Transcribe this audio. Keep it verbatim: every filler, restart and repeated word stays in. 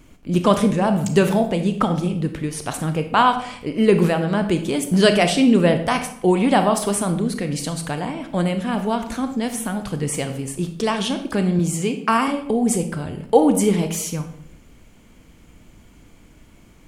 Les contribuables devront payer combien de plus? Parce qu'en quelque part, le gouvernement péquiste nous a caché une nouvelle taxe. Au lieu d'avoir soixante-douze commissions scolaires, on aimerait avoir trente-neuf centres de services et que l'argent économisé aille aux écoles, aux directions,